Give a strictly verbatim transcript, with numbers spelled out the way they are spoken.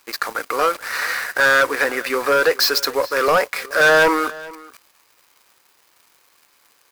please comment below uh, with any of your verdicts as to what they like. Um,